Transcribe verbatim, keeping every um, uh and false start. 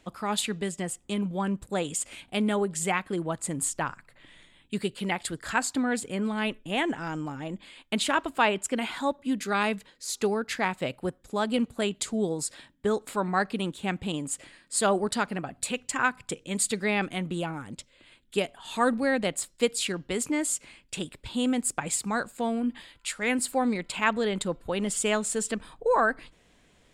across your business in one place and know exactly what's in stock. You could connect with customers inline and online. And Shopify, it's going to help you drive store traffic with plug-and-play tools built for marketing campaigns. So we're talking about TikTok to Instagram and beyond. Get hardware that fits your business, take payments by smartphone, transform your tablet into a point-of-sale system, or